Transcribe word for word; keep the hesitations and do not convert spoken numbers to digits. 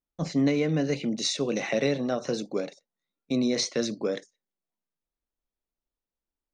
Tenna-yam ad ak-m-d-ssuɣ leḥrir neɣ tazewwart. Ini-as tazewwart.